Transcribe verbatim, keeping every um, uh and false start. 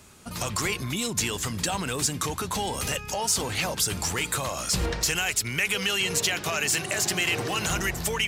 A great meal deal from Domino's and Coca-Cola that also helps a great cause. Tonight's Mega Millions jackpot is an estimated one hundred forty